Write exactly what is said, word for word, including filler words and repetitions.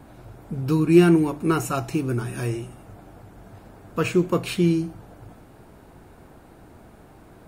दूरियां नूं अपना साथी बनाया है। पशु पक्षी